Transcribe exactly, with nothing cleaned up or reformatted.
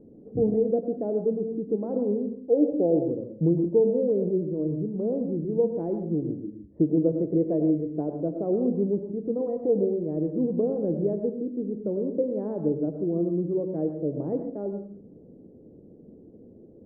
por meio da picada do mosquito maruim ou pólvora, muito comum em regiões de mangues e locais úmidos. Segundo a Secretaria de Estado da Saúde, o mosquito não é comum em áreas urbanas e as equipes estão empenhadas atuando nos locais com mais casos